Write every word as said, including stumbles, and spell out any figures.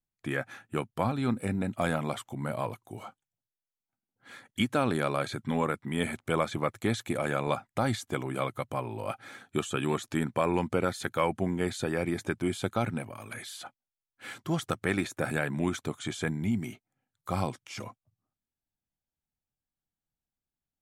miettiä jo paljon ennen ajanlaskumme alkua. Italialaiset nuoret miehet pelasivat keskiajalla taistelujalkapalloa, jossa juostiin pallon perässä kaupungeissa järjestetyissä karnevaaleissa. Tuosta pelistä jäi muistoksi sen nimi, calcio.